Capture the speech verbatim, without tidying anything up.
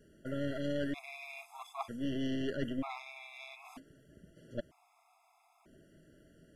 على آله وصحبه أجمعين.